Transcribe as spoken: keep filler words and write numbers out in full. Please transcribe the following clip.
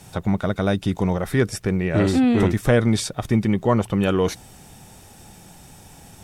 ακόμα καλά-καλά και η εικονογραφία της ταινίας, mm. το ότι φέρνεις αυτήν την εικόνα στο μυαλό σου.